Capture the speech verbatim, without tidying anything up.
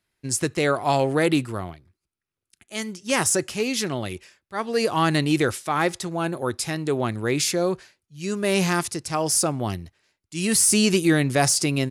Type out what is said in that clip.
that they're already growing. And yes, occasionally, probably on an either five to one or ten to one ratio, you may have to tell someone, do you see that you're investing in